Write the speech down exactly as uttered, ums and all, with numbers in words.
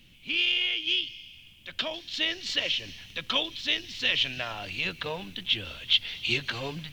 Hear ye! The court's in session. The court's in session now. Here come the judge. Here come the